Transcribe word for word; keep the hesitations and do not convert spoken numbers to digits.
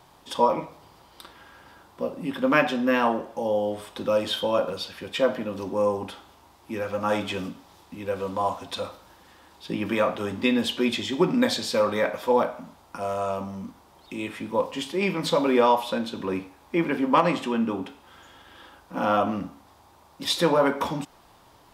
title. But you can imagine now of today's fighters, if you're champion of the world, you'd have an agent, you'd have a marketer. So you'd be out doing dinner speeches. You wouldn't necessarily have to fight. Um, if you got just even somebody half sensibly, even if your money's dwindled, um, you still have a constant